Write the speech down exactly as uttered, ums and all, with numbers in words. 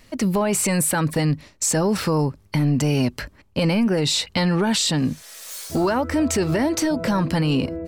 voicing something soulful and deep in English and Russian. Welcome to Vento Company.